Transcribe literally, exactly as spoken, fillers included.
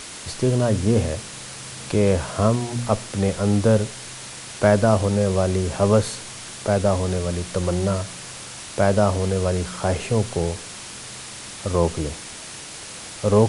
इस्तिग़ना ये है कि हम अपने अंदर पैदा होने वाली हवस, पैदा होने वाली तमन्ना, पैदा होने वाली ख्वाहिशों को रोक लें। रोक